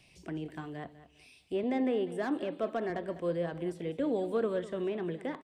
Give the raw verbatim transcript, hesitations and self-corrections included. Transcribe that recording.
பண்ணியிருக்காங்க. எந்தெந்த எக்ஸாம் எப்பப்போ நடக்க போகுது அப்படின்னு சொல்லிட்டு ஒவ்வொரு வருஷமுமே நம்மளுக்கு